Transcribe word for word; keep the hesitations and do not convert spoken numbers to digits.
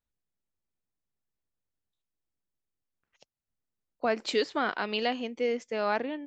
¿Cuál chusma? A mí la gente de este barrio